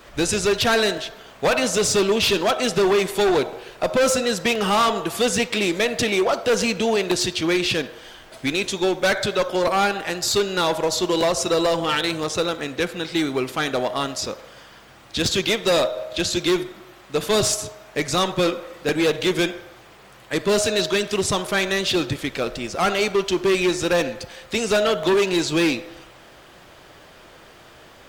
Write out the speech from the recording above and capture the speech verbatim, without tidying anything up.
This is a challenge. What is the solution? What is the way forward? A person is being harmed physically, mentally. What does he do in the situation? We need to go back to the Quran and Sunnah of Rasulullah sallallahu alaihi wasallam, and definitely we will find our answer. Just to give the just to give the first example that we had given, a person is going through some financial difficulties, unable to pay his rent. Things are not going his way.